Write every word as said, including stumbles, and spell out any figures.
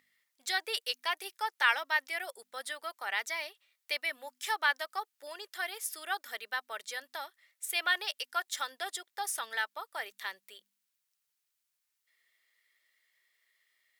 ଯଦି ଏକାଧିକ ତାଳବାଦ୍ୟର ଉପଯୋଗ କରାଯାଏ, ତେବେ ମୁଖ୍ୟ ବାଦକ ପୁଣି ଥରେ ସୁର ଧରିବା ପର୍ଯ୍ୟନ୍ତ ସେମାନେ ଏକ ଛନ୍ଦଯୁକ୍ତ ସଂଳାପ କରିଥାନ୍ତି ।